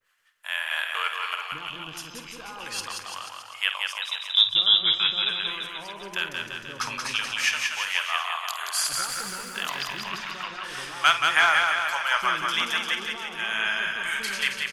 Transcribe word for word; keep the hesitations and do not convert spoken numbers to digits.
Eh, då är det listan på hela avsnittet. Det, det, det conclusion på hela det avsnittet. Men här kommer jag bara ett litet, litet, litet uh, utklipp